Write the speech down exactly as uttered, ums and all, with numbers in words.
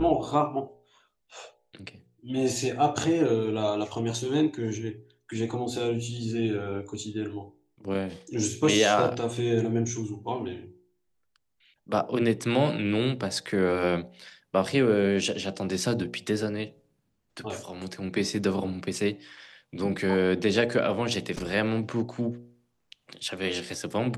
Non, rarement. Ok. Mais c'est après euh, la, la première semaine que j'ai que j'ai commencé à l'utiliser euh, quotidiennement. Ouais. Je sais pas Mais il y si ça a. t'a fait la même chose ou pas, mais Bah, honnêtement, non, parce que euh, bah, après, euh, j'a- j'attendais ça depuis des années, de ouais. pouvoir monter mon P C, d'avoir mon P C. Donc, euh, déjà qu'avant, j'étais vraiment beaucoup, j'avais, je restais vraiment